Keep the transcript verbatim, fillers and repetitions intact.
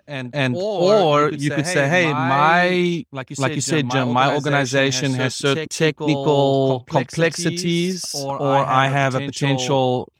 And and or, or you could, you could say, say, hey, my, like you said, like you said Jim, Jim, my organization has certain technical complexities, or, or I have a potential